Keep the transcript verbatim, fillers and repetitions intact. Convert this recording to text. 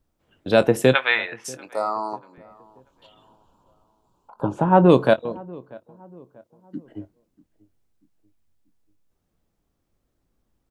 Já é a terceira vez. Então, cansado, cara.